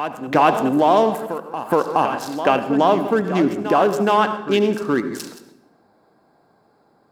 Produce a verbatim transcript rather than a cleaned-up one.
God's love for us, God's love for you does not increase